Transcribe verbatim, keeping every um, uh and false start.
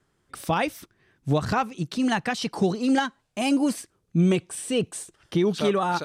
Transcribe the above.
פייף, והוא אחריו הקים להקה שקוראים לה אנגוס מקסיקס, כי הוא כאילו